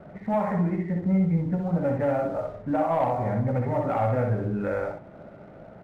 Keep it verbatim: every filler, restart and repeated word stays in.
اكس واحد واكس اثنين بينتموا لمجال لا ار يعني لمجموعه الاعداد